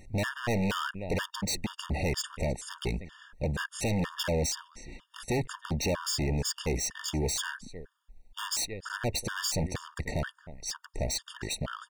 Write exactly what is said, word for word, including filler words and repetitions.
Now I am not that I hate that thing of the same jealousy. Still jealousy in this case, you assert. Yes, perhaps there's something to come. Plus, your smile.